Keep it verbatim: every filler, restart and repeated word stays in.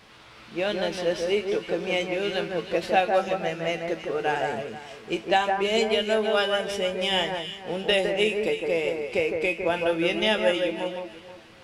Yo necesito que me ayuden porque esa agua se me mete por ahí. Y también yo les voy a enseñar un desrique que, que, que cuando viene a ver, yo